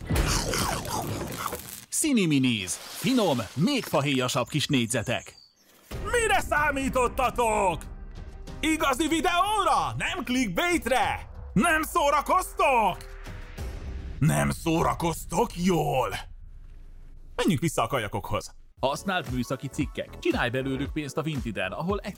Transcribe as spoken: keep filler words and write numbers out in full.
Ciniminis. Finom, még fahéjasabb kis négyzetek. Mire számítottatok? Igazi videóra? Nem clickbaitre? Nem szórakoztok? Nem szórakoztok jól? Menjünk vissza a kajakokhoz. Használt műszaki cikkek. Csinálj belőlük pénzt a Vintiden, ahol egy